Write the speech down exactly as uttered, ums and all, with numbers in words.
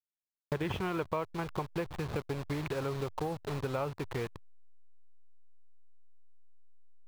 Additional apartment complexes have been built along the coast in the last decade.